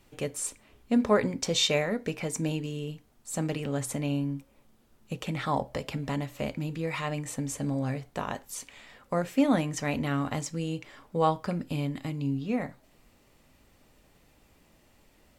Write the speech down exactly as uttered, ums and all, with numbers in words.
It's important to share because maybe somebody listening, it can help, it can benefit. Maybe you're having some similar thoughts or feelings right now as we welcome in a new year.